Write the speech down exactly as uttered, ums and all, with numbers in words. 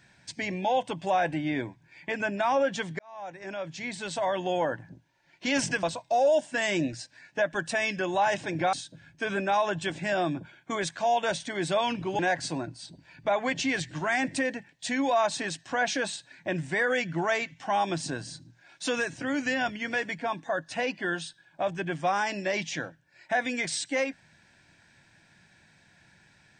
be multiplied to you in the knowledge of God and of Jesus our Lord. He has given us all things that pertain to life and godliness through the knowledge of Him who has called us to His own glory and excellence, by which He has granted to us His precious and very great promises, so that through them you may become partakers of the divine nature, having escaped